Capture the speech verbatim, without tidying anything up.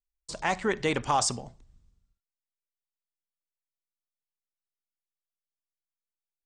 accurate data possible.